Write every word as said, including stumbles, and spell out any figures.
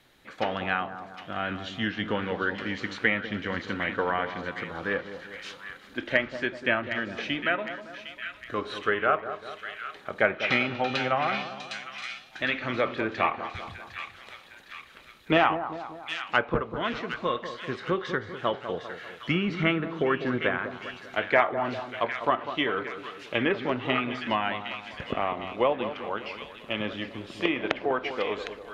falling out. Uh, I'm just usually going over these expansion joints in my garage, and that's about it. The tank sits down here in the sheet metal, goes straight up. I've got a chain holding it on, and it comes up to the top. Now, I put a bunch of hooks, because hooks are helpful. These hang the cords in the back. I've got one up front here, and this one hangs my um, welding torch. And as you can see, the torch goes